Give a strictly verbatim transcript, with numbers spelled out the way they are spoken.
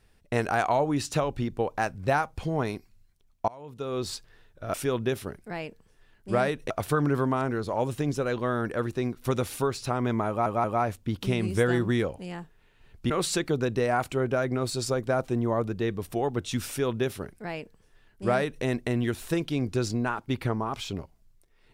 And I always tell people at that point, all of those uh, feel different. Right. Yeah. Right? Affirmative reminders, all the things that I learned, everything for the first time in my life became very them. real. Yeah. You're no sicker the day after a diagnosis like that than you are the day before, but you feel different. Right. Yeah. Right? And and your thinking does not become optional.